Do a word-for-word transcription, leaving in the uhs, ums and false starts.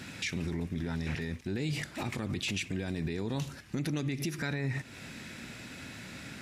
și unu virgulă opt milioane de lei, aproape cinci milioane de euro, într-un obiectiv care